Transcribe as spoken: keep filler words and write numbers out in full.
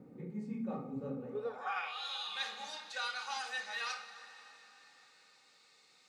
ये किसी का गुजर नहीं। महबूब जा रहा है हयात,